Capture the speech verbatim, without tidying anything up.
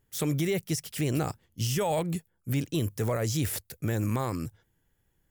som grekisk kvinna, jag vill inte vara gift med en man